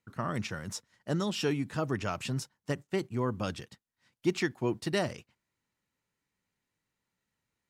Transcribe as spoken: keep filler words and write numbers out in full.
for car insurance, and they'll show you coverage options that fit your budget. Get your quote today.